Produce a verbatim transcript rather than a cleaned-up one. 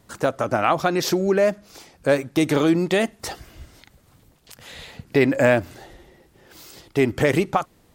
Er hat dann auch eine Schule äh, gegründet, den, äh, den Peripatetos.